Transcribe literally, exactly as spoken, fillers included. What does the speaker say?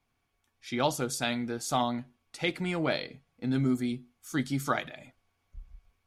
She also sang the song "Take Me Away" in the movie "Freaky Friday".